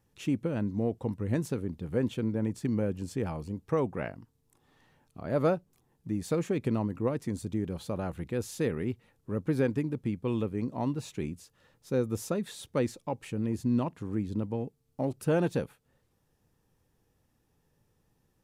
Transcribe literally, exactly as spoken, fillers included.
cheaper and more comprehensive intervention than its emergency housing program. However, the Socio-Economic Rights Institute of South Africa, SERI, representing the people living on the streets, says the safe space option is not a reasonable alternative.